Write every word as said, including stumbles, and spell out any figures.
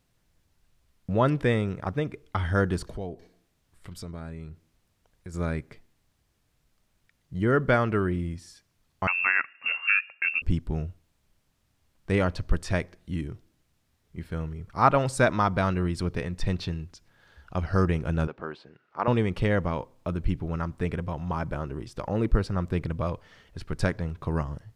one thing, I think I heard this quote from somebody, is like, your boundaries are people. They are to protect you. You feel me? I don't set my boundaries with the intentions of hurting another person. I don't even care about other people when I'm thinking about my boundaries. The only person I'm thinking about is protecting Quran.